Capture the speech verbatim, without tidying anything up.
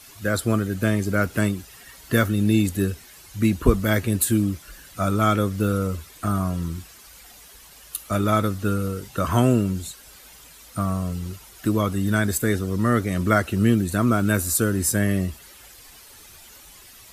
that's one of the things that I think definitely needs to be put back into a lot of the um, a lot of the the homes um, throughout the United States of America and black communities. I'm not necessarily saying